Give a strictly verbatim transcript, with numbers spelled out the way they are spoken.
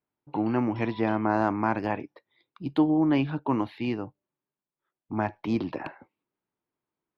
con una mujer llamada Margaret y tuvo una hija conocido, Matilda.